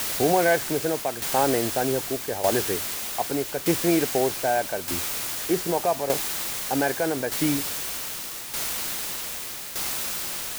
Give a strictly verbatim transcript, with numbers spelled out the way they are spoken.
Human rights commission of Pakistan ने इंसानी हकूक़ के हवाले से अपनी इकतीसवीं रिपोर्ट शाया कर दी। इस मौका पर अमेरिकन एम्बेसी